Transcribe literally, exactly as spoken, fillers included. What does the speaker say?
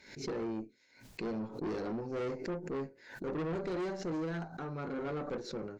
y que nos cuidáramos de esto, pues lo primero que haría sería amarrar a la persona.